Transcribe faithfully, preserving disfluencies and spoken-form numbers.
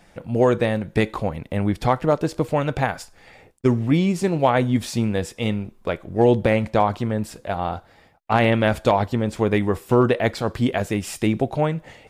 more than Bitcoin. And we've talked about this before in the past. The reason why you've seen this in like World Bank documents, uh, I M F documents where they refer to X R P as a stablecoin